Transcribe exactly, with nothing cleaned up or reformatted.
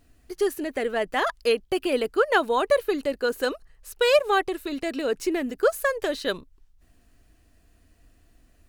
చూసిన తర్వాత ఎట్టకేలకు నా వాటర్ ఫిల్టర్ కోసం స్పేర్ వాటర్ ఫిల్టర్లు వచ్చినందుకు సంతోషం.